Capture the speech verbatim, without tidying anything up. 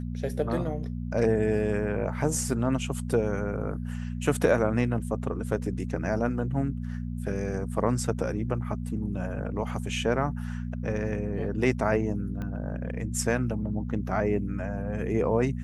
مش هيستبدلني اه. عمره. آه، حاسس ان انا شفت آه، شفت اعلانين الفترة اللي فاتت دي. كان اعلان منهم في فرنسا تقريبا، حاطين آه، لوحة في الشارع. آه، مم. ليه تعين آه، انسان لما ممكن تعين اي اي؟